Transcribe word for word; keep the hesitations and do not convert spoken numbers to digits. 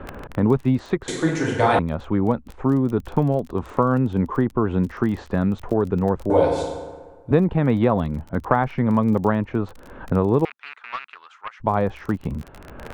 and with these six creatures guiding us, we went through the tumult of ferns and creepers and tree stems toward the northwest. Then came a yelling, a crashing among the branches, and a little pink homunculus rushed by us shrieking.